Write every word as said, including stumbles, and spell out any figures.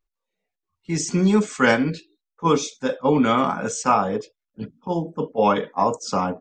His new friend pushed the owner aside and pulled the boy outside.